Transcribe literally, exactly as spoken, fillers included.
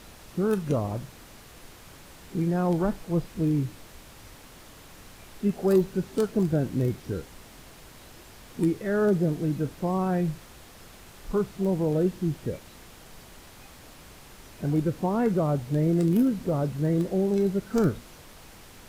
serve God, we now recklessly seek ways to circumvent nature. We arrogantly defy personal relationships. And we defy God's name and use God's name only as a curse.